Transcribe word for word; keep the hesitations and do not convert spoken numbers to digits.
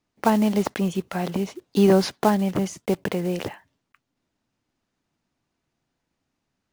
paneles principales y dos paneles de predela.